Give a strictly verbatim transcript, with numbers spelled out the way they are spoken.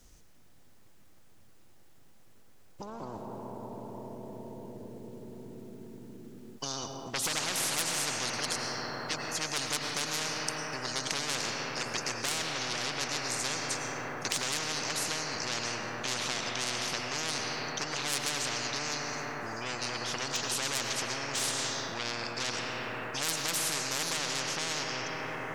بس انا حاسس حاسس البلدات في بلدات تانية في بلدات تانية الد- الدعم للعيبة دي بالذات بتلاقيهم اصلا يعني بيخ- بيخلوهم كل حاجة جاهزة عندهم، وما بيخلوهمش يسألوا عن الفلوس، ويعني لازم بس ان هما ينفعوا